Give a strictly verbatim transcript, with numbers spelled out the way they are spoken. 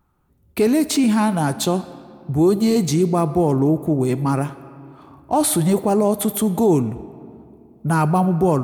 Kelechi Iheanacho bụ onye eji ịgba bọọlụ ụkwụ wee mara. Ọ sụnyekwala ọtụtụ goolu na agbambọọlụ